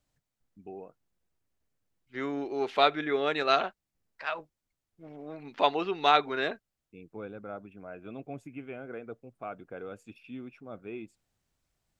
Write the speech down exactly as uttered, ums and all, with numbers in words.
Boa. Viu o Fábio Lione lá? Cara, o o famoso mago, né? Sim, pô, ele é brabo demais. Eu não consegui ver Angra ainda com o Fábio, cara. Eu assisti a última vez.